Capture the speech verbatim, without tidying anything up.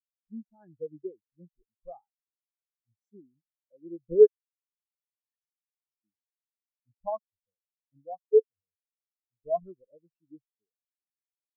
three times every day she went to it and cried. And soon, a little bird and talked to her and walked with her and brought her whatever she wished for.